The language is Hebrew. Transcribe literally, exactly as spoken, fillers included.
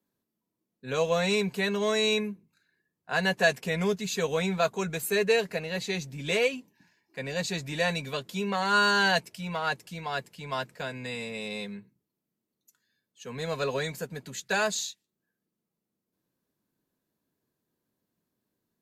לא רואים, כן רואים. אנא תעדכנו אותי שרואים והכל בסדר. כנראה שיש דיליי. כנראה שיש דיליי, אני כבר כמעט, כמעט, כמעט, כמעט כאן אה, שומעים, אבל רואים קצת מטושטש.